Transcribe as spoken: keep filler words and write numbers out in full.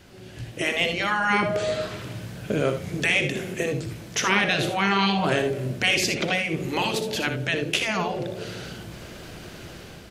And in Europe, uh, they'd been tried as well, and basically most have been killed.